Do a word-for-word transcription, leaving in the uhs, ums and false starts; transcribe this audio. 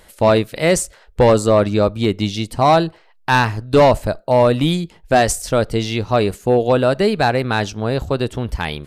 فایو اس بازاریابی دیجیتال اهداف عالی و استراتژی های فوق‌العاده‌ای برای مجموعه خودتون تعیین